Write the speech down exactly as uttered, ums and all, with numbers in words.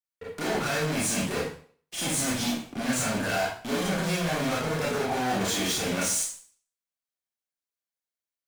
おかよについて引き続き皆さんからよんひゃくにん以内にまとめた投稿を募集しています。